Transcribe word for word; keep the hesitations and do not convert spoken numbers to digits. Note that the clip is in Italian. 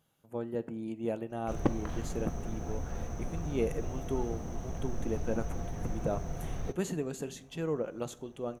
voglia di, di allenarti e di essere attivo e quindi è, è molto, molto utile per appunto l'attività. E poi se devo essere sincero, l'ascolto anche